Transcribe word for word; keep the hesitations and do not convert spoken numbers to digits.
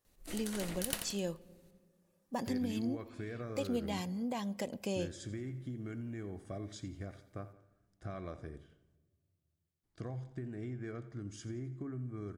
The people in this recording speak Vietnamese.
Lưu Hương Blog chiều. Bạn thân mến, Tết Nguyên đán đang cận kề. Drottin eyði öllum svikulum vörum.